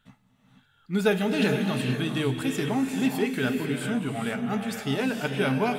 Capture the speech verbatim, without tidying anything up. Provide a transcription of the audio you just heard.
Nous avions déjà vu dans une vidéo précédente l'effet que la pollution durant l'ère industrielle a pu avoir